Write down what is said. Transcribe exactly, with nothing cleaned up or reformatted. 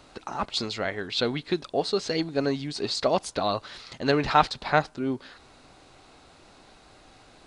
options right here. So we could also say we're going to use a start style, and then we'd have to pass through